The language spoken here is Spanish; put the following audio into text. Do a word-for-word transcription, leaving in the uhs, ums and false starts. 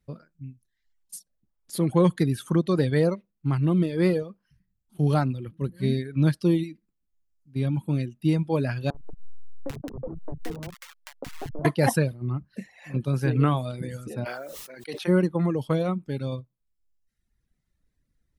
son juegos que disfruto de ver, más no me veo jugándolos, porque no estoy, digamos, con el tiempo, las ganas hay que hacer, ¿no? Entonces, sí, no, digo, sí, o, sea, o sea, qué chévere cómo lo juegan, pero